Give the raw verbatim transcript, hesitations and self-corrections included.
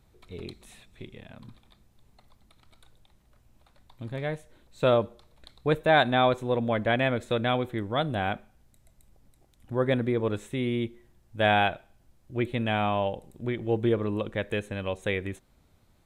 eight p m Okay, guys. So with that, now it's a little more dynamic. So now if we run that, we're going to be able to see that we can now, we will be able to look at this and it'll say these.